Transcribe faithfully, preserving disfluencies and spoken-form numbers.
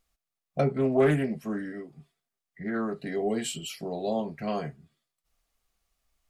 I've been waiting for you here at the Oasis for a long time.